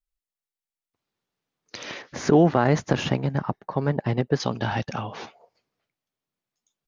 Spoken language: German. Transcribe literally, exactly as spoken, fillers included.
So weist das Schengener Abkommen eine Besonderheit auf.